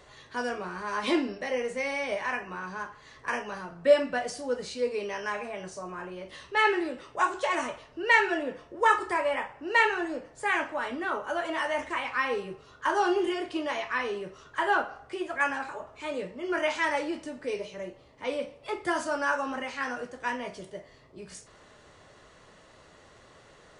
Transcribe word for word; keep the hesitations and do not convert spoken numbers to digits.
هذا معها هم بررسي أرق معها أرق معها بين بأسود الشيء إن ناقه هنا الصوماليين ما مليون وأكو تعالى ما مليون وأكو تاجرة ما مليون سنة كوي نو أذو إن أذر كاي عايو أذو نغير كنا عايو أذو كيد قانا حنيو نن مريحانا يوتيوب كيد حري هاي أنت صناعة مريحانا وإتقانا شرته يكس